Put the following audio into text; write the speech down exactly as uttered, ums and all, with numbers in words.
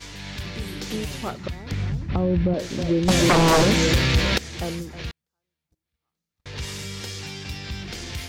Pak Albert Winter and